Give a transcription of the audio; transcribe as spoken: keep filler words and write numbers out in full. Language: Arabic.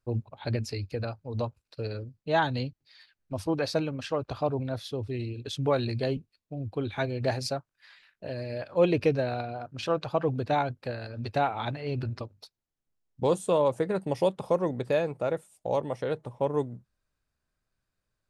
وحاجات زي كده وضغط. آه، يعني المفروض أسلم مشروع التخرج نفسه في الأسبوع اللي جاي، تكون كل حاجة جاهزة. آه، قول لي كده، مشروع التخرج بتاعك آه، بتاع عن إيه بالضبط؟ بص، هو فكرة مشروع التخرج بتاعي، انت عارف حوار مشاريع التخرج